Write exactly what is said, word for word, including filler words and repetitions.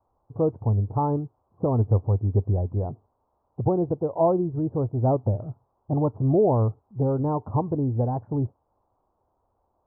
approach, point in time, so on and so forth. You get the idea. The point is that there are these resources out there, and what's more, there are now companies that actually